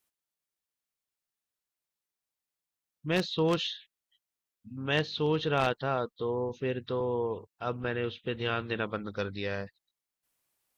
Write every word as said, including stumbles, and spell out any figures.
मैं सोच मैं सोच रहा था तो फिर तो अब मैंने उस पे ध्यान देना बंद कर दिया है।